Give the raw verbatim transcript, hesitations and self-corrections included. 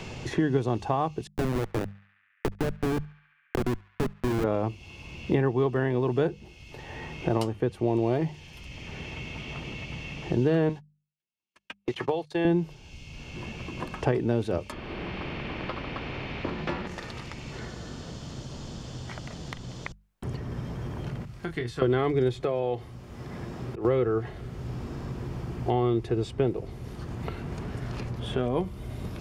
here goes on top. It's kind of like a uh, inner wheel bearing a little bit. That only fits one way. And then get your bolts in, tighten those up. Okay, so now I'm going to install the rotor onto the spindle. So